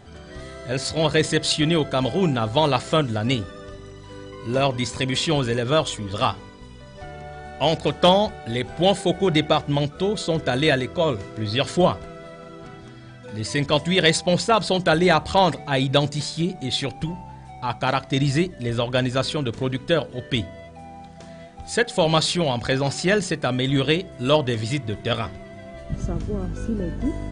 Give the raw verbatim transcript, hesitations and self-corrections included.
Elles seront réceptionnées au Cameroun avant la fin de l'année. Leur distribution aux éleveurs suivra. Entre-temps, les points focaux départementaux sont allés à l'école plusieurs fois. Les cinquante-huit responsables sont allés apprendre à identifier et surtout à caractériser les organisations de producteurs au pays. Cette formation en présentiel s'est améliorée lors des visites de terrain. Savoir si les groupes